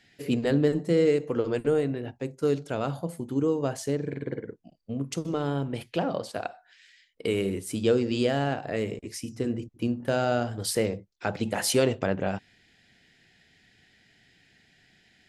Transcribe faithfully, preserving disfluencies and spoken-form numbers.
Finalmente, por lo menos en el aspecto del trabajo a futuro, va a ser mucho más mezclado. O sea, eh, si ya hoy día eh, existen distintas, no sé, aplicaciones para trabajar